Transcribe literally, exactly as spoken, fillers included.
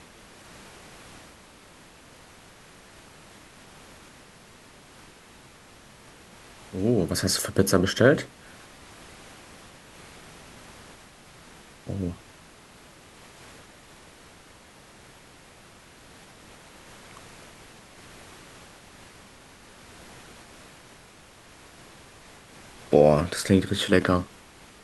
Oh, was hast du für Pizza bestellt? Oh, boah, das klingt richtig lecker.